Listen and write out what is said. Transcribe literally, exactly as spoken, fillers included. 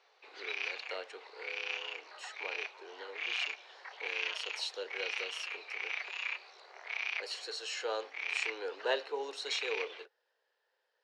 ürünler daha çok e, düşük maliyetli ürünler olduğu için e, satışlar biraz daha sıkıntılı. Açıkçası şu an düşünmüyorum. Belki olursa şey olabilir.